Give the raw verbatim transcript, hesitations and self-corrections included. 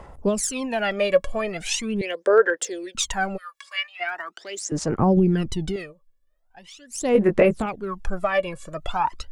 Well, seeing that I made a point of shooting a bird or two each time we were planning out our places and all we meant to do, I should say that they thought we were providing for the pot.